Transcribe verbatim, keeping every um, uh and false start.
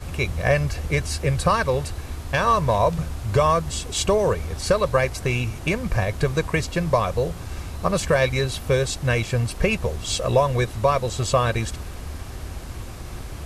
And it's entitled Our Mob, God's Story. It celebrates the impact of the Christian Bible on Australia's First Nations peoples, along with Bible Society's